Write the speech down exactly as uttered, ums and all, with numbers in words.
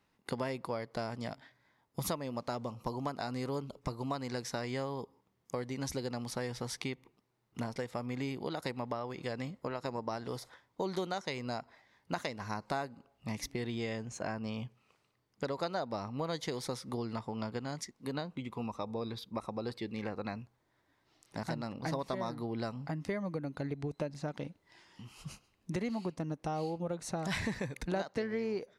kabay kwarta nya. Unsa may matabang paguman ani ron, paguman nilag sayaw or di nas laga na mo sayaw sa skip na tay family, wala kay mabawi gani, wala kay mabalos. Although na kay na na kay nahatag nga experience ani. Pero kana ba, mo na siya usas goal na ko nga ganan ganan gyud ko makabalos makabalos yun nila tanan. Naka nang usa ko ta magulang. Unfair mo gunang kalibutan sa kay. Diri mo gud na tawo murag sa lottery